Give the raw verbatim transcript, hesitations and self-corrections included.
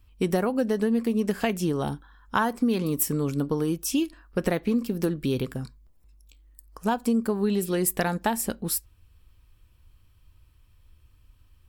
И дорога до домика не доходила, а от мельницы нужно было идти по тропинке вдоль берега. Клавдинька вылезла из тарантаса,